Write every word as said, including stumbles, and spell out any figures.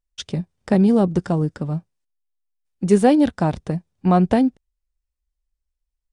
Камила Абдыкалыкова. Дизайнер карты Монтань.